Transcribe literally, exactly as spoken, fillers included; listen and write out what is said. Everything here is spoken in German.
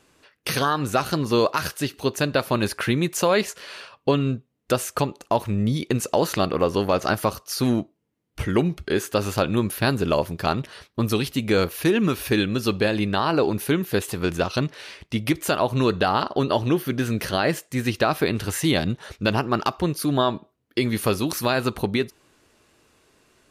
Kram-Sachen, so achtzig Prozent davon ist Creamy-Zeugs und das kommt auch nie ins Ausland oder so, weil es einfach zu plump ist, dass es halt nur im Fernsehen laufen kann. Und so richtige Filme, Filme, so Berlinale und Filmfestival-Sachen, die gibt's dann auch nur da und auch nur für diesen Kreis, die sich dafür interessieren. Und dann hat man ab und zu mal irgendwie versuchsweise probiert,